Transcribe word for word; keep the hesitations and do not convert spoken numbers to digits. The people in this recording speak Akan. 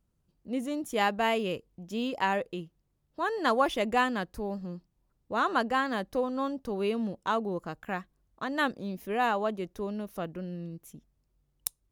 Ne din tiabaa yɛ G R A. Hɔn na wɔhwɛ Ghana tow ho. Wɔama Ghana tow no ntowee mu agow kakra ɔnam mfir a wɔgye tow no fa do no nti.